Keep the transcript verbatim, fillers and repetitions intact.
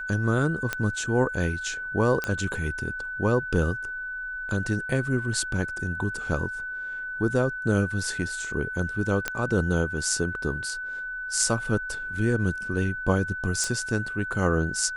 A man of mature age, well-educated, well-built, and in every respect in good health, without nervous history and without other nervous symptoms, suffered vehemently by the persistent recurrence